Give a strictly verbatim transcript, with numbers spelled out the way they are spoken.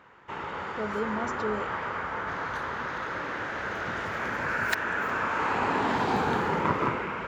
So we must do it.